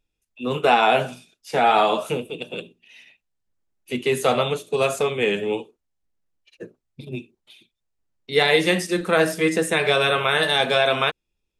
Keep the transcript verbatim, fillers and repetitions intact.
Não dá. Tchau. Fiquei só na musculação mesmo. E aí, gente do CrossFit, assim, a galera mais, a galera mais